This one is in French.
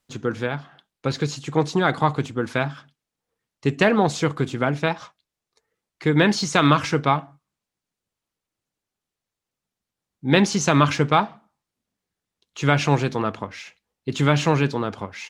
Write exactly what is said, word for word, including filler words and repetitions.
tu peux le faire. Parce que si tu continues à croire que tu peux le faire, tu es tellement sûr que tu vas le faire que même si ça ne marche pas, même si ça ne marche pas, tu vas changer ton approche. Et tu vas changer ton approche.